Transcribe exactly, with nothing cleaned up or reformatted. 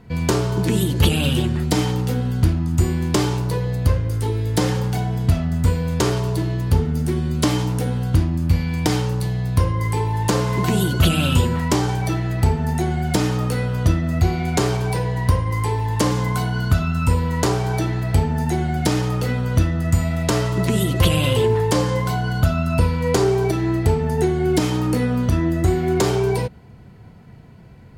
Be game. Be game. Be game.